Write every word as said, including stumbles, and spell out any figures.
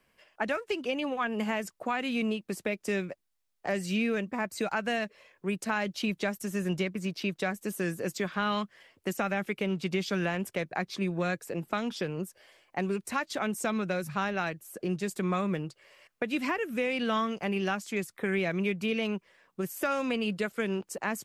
I don't think anyone has quite a unique perspective as you and perhaps your other retired Chief Justices and Deputy Chief Justices as to how the South African judicial landscape actually works and functions. And we'll touch on some of those highlights in just a moment. But you've had a very long and illustrious career. I mean, you're dealing with so many different aspects